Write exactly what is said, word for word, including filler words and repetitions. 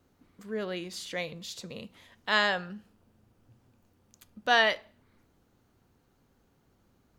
really strange to me. Um, but